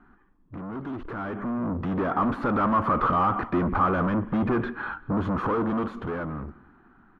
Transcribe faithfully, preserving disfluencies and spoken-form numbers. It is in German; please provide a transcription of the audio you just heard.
Die Möglichkeiten, die der Amsterdamer Vertrag dem Parlament bietet, müssen voll genutzt werden.